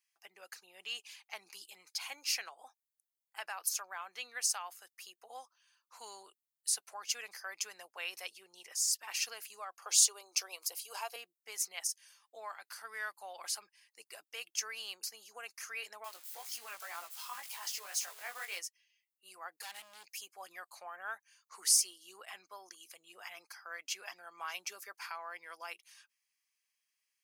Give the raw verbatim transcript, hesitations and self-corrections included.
into a community and be intentional about surrounding yourself with people who support you and encourage you in the way that you need, especially if you are pursuing dreams. If you have a business or a career goal or some like a big dream, something you want to create in the world, a book you want to bring out, a podcast you want to start, whatever it is, you are going to need people in your corner who see you and believe in you and encourage you and remind you of your power and your light.